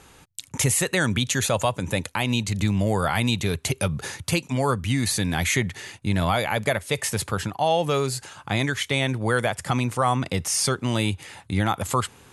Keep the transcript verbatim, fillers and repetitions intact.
to sit there and beat yourself up and think, I need to do more. I need to t- uh, take more abuse and I should, you know, I, I've got to fix this person. All those, I understand where that's coming from. It's certainly, you're not the first